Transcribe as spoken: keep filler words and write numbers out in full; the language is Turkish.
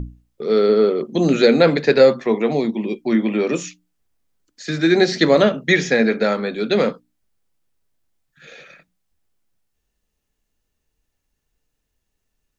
Ee, Bunun üzerinden bir tedavi programı uygulu- uyguluyoruz. Siz dediniz ki bana bir senedir devam ediyor, değil mi?